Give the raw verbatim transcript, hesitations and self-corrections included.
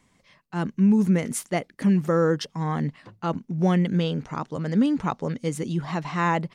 um, movements that converge on um, one main problem. And the main problem is that you have had